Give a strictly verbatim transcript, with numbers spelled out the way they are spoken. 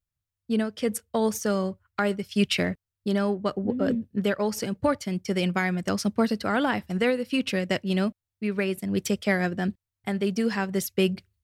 you know, kids also are the future. You know, what mm. uh, they're also important to the environment. They're also important to our life. And they're the future that, you know, we raise and we take care of them. And they do have this big